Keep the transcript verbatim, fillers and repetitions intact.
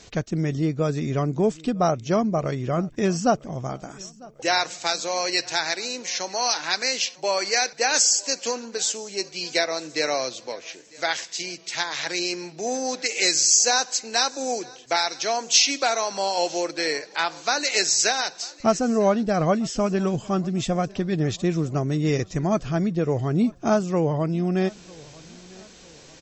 شرکت ملی گاز ایران گفت که برجام برای ایران عزت آورده است. در فضای تحریم شما همش باید دستتون به سوی دیگران دراز باشه. وقتی تحریم بود عزت نبود. برجام چی برا ما آورده؟ اول عزت. حسن روحانی در حالی ساده لوح خوانده می شود که به نوشته روزنامه اعتماد حمید روحانی از روحانیون